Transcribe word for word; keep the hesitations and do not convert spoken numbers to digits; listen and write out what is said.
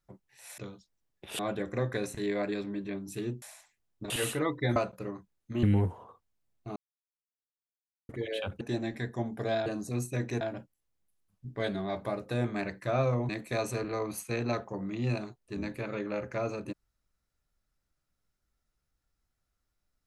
Dos. No, yo creo que sí, varios milloncitos. No, yo creo que cuatro, mínimo. No, que tiene que comprar. Piensa usted que, bueno, aparte de mercado, tiene que hacerlo usted la comida, tiene que arreglar casa,